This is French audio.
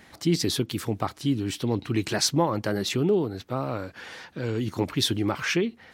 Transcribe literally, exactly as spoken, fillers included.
C'est ceux qui font partie de, justement de tous les classements internationaux, n'est-ce pas, euh, y compris ceux du marché.